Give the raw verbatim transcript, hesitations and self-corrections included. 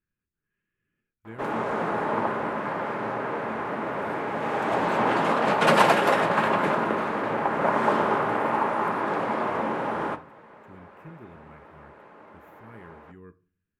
To enkindle in my heart the fire of your